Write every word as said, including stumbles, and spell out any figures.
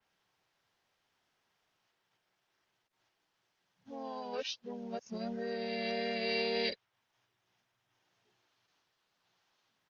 Much